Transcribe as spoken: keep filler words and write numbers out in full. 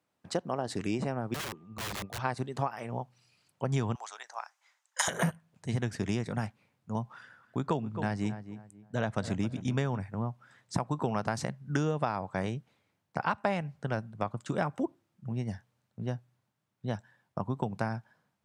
chất nó là xử lý xem là ví dụ người dùng có hai số điện thoại đúng không, có nhiều hơn một số điện thoại thì sẽ được xử lý ở chỗ này đúng không. Cuối cùng, cuối cùng là gì? Đây là phần xử lý vị email này đúng không. Sau cuối cùng là ta sẽ đưa vào cái ta append, tức là vào cái chuỗi output đúng chưa nhỉ, đúng chưa? Đúng chưa? Và cuối cùng ta